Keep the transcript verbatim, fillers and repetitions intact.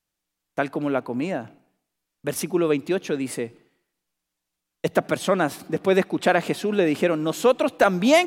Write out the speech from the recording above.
tal como la comida. Versículo veintiocho dice, estas personas, después de escuchar a Jesús, le dijeron, nosotros también